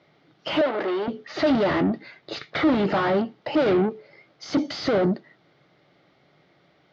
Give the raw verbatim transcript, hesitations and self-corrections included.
cewri, seian, clwyfau, puw, sipswn,